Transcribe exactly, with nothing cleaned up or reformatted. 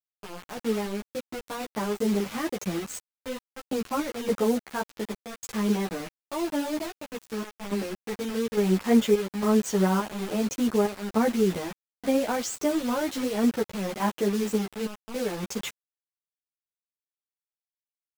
Aguilar, fifty-five thousand inhabitants, is taking part in the Gold Cup for the first time ever. Although it is only for the neighboring country of Montserrat and Antigua and Barbuda, they are still largely unprepared after losing three zero to